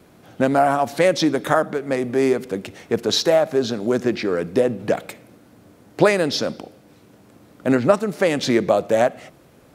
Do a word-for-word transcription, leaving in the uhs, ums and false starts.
No matter how fancy the carpet may be, if the, if the staff isn't with it, you're a dead duck. Plain and simple. And there's nothing fancy about that.